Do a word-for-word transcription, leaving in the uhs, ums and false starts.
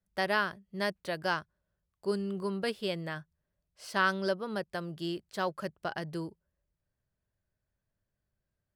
ꯇꯔꯥ ꯅꯠꯇ꯭ꯔꯒ ꯀꯨꯟꯒꯨꯝꯕ ꯍꯦꯟꯅ ꯁꯥꯡꯂꯕ ꯃꯇꯝꯒꯤ ꯆꯥꯎꯈꯠꯄ ꯑꯗꯨ